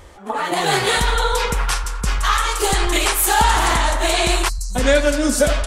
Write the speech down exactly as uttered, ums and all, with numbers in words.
I never knew I could be so happy. I never knew so.